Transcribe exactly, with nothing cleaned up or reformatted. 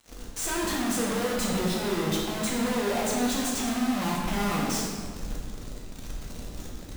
Sometimes a word to be huge and to weigh as much as ten and a half pounds.